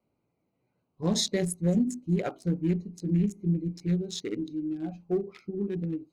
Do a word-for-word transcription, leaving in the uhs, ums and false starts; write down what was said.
Roschdestwenski absolvierte zunächst die Militärische Ingenieurhochschule der